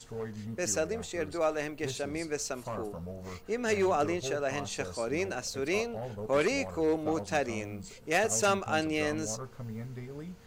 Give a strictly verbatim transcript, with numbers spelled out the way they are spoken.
וסלים שירדו עליהם גשמים ושמחו. אם היו עלין שלהן שחורין, אסורין, הוריקו מותרין. You had some onions